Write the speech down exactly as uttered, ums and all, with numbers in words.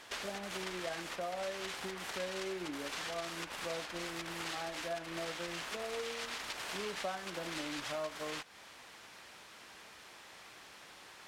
Plenty I'm sorry to say, as one floating my grandmother's day, you find them in trouble.